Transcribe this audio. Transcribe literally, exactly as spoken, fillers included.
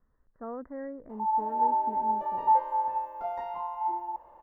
Solitary and sorely smitten soul.